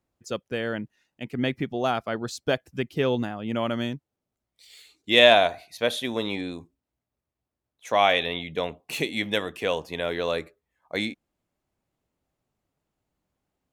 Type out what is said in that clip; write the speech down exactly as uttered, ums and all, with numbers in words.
it's up there and, and can make people laugh. I respect the kill now. You know what I mean? Yeah. Especially when you try it and you don't, you've never killed, you know, you're like, are you,